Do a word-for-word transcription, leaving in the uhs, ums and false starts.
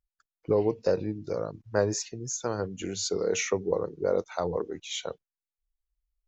لابد دلیلی دارم. مریض که نیستم همینجوری صدایش را بالا میبرد هوار بکشم.